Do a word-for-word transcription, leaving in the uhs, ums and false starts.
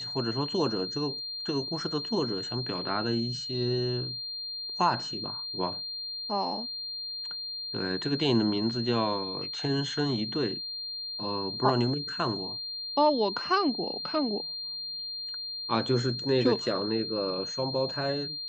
或者说作者这个这个故事的作者想表达的一些话题吧，好吧？哦，对，这个电影的名字叫《天生一对》，呃，不知道哦，你有没有看过哦，我看过，我看过，啊？就是那个就讲那个双胞胎